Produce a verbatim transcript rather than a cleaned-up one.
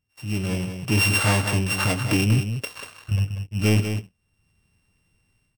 you know, this is how things have been. This